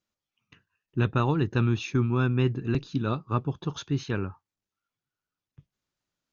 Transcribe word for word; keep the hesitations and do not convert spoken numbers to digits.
La parole est à Monsieur Mohamed Laqhila, rapporteur spécial.